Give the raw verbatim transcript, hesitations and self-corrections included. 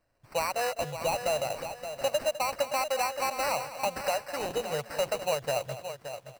Gather and get noticed. Visit boston copper dot com now and start creating your perfect wardrobe.